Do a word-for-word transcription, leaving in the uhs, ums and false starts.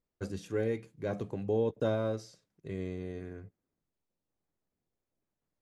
Las de Shrek, Gato con Botas. eh,